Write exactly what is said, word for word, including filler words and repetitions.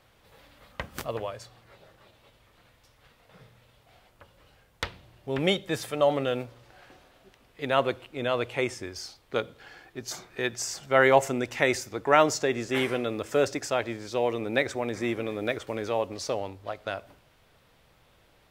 otherwise. We'll meet this phenomenon in other, in other cases, that it's, it's very often the case that the ground state is even and the first excited is odd and the next one is even and the next one is odd and so on, like that.